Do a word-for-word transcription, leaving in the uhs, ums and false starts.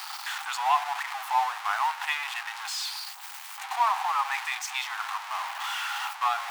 There's a lot more people following my own page, and it just, quote unquote, it'll make things easier to promote. But